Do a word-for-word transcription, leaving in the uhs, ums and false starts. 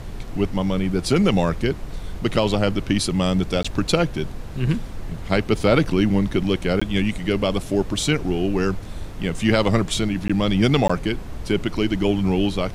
with my money that's in the market because I have the peace of mind that that's protected. Mm-hmm. Hypothetically, one could look at it, you know, you could go by the four percent rule where, you know, if you have one hundred percent of your money in the market, typically the golden rule is I